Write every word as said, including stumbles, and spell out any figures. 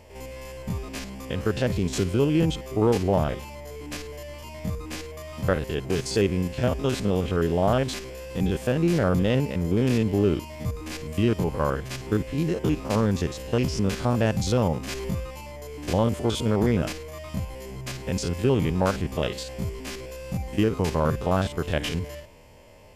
and protecting civilians worldwide. Credited with saving countless military lives and defending our men and women in blue, Vehicle Guard repeatedly earns its place in the combat zone, law enforcement arena, and civilian marketplace. Vehicle Guard Glass Protection